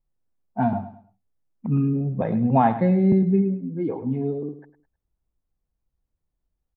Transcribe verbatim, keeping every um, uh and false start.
À, ừm, vậy ngoài cái ví, ví dụ như